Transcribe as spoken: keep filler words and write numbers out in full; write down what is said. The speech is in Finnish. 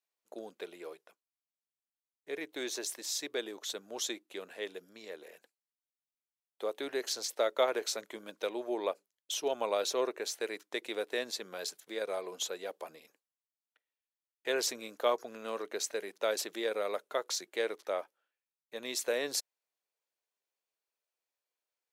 kuuntelijoita. Erityisesti Sibeliuksen musiikki on heille mieleen. tuhatyhdeksänsataakahdeksankymmentäluvulla suomalaisorkesterit tekivät ensimmäiset vierailunsa Japaniin. Helsingin kaupungin orkesteri taisi vierailla kaksi kertaa, ja niistä ensimmäisestä